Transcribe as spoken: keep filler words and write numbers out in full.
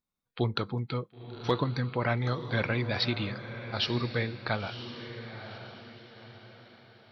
Punto, punto, fue contemporáneo del rey de Asiria, Asurbe-Kala.